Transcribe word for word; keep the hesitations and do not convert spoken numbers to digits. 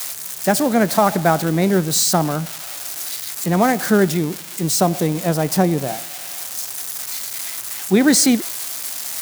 That's what we're going to talk about the remainder of the summer. And I want to encourage you in something as I tell you that. We receive